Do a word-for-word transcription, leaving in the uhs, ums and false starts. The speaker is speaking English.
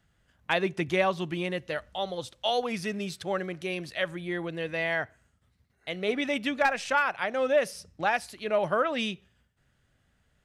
I think the Gales will be in it. They're almost always in these tournament games every year when they're there. And maybe they do got a shot. I know this. Last, you know, Hurley,